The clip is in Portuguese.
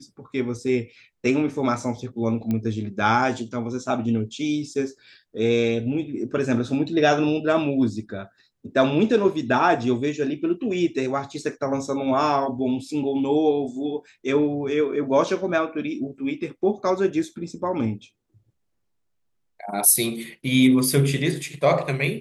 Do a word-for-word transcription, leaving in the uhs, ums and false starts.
porque você tem uma informação circulando com muita agilidade, então você sabe de notícias. É, muito, por exemplo, eu sou muito ligado no mundo da música, então muita novidade eu vejo ali pelo Twitter, o artista que está lançando um álbum, um single novo, eu, eu, eu gosto de acompanhar o Twitter por causa disso, principalmente. Ah, sim. E você utiliza o TikTok também?